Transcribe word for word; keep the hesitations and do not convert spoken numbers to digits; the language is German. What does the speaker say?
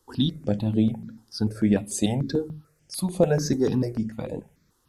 Lithium-Batterien sind für Jahrzehnte zuverlässige Energiequellen.